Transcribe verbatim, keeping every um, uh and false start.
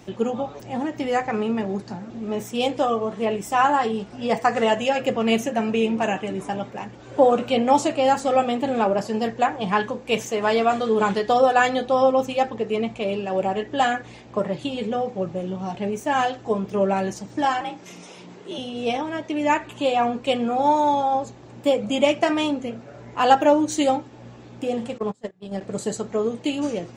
El grupo es una actividad que a mí me gusta, me siento realizada y, y hasta creativa hay que ponerse también para realizar los planes, porque no se queda solamente en la elaboración del plan, es algo que se va llevando durante todo el año, todos los días, porque tienes que elaborar el plan, corregirlo, volverlos a revisar, controlar esos planes, y es una actividad que aunque no te, directamente a la producción, tienes que conocer bien el proceso productivo y el